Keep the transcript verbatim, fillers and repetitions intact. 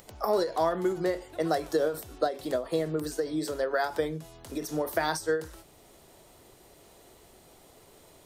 all the arm movement and like the like you know hand movements they use when they're rapping. It gets more faster.